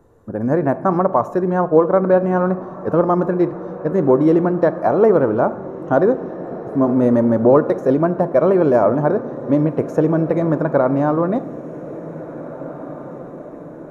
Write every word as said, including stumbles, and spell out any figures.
මෙතන හරි නැත්නම් මට පස්සේදී මෙයාව කෝල් කරන්න බෑනේ යාළුවනේ. එතකොට මම මෙතනදී එතන බොඩි එලිමන්ට් එකක් ඇරලා ඉවර වෙලා හරිද? මේ මේ මේ බෝල් ටෙක්ස් එලිමන්ට් එකක් ඇරලා ඉවරලා යාළුවනේ හරිද? මේ මේ ටෙක්ස් එලිමන්ට් එකෙන් මෙතන කරන්න යාළුවනේ